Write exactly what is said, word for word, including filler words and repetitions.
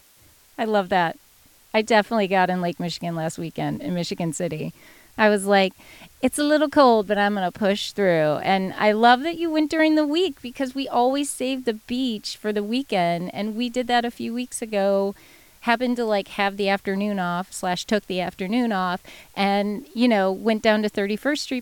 I love that. I definitely got in Lake Michigan last weekend in Michigan City. I was like, it's a little cold, but I'm going to push through. And I love that you went during the week because we always save the beach for the weekend. And we did that a few weeks ago. Happened to like have the afternoon off slash took the afternoon off and, you know, went down to thirty-first Street